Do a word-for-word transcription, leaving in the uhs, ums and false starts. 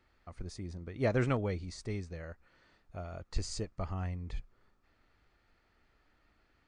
uh, for the season. But yeah, there's no way he stays there uh, to sit behind